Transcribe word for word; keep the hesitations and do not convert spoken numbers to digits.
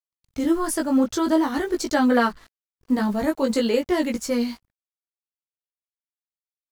திருவாசகம் முற்றோதல் ஆரம்பிச்சிட்டாங்களா? நான் வர கொஞ்சம் லேட் ஆகிடுச்சே.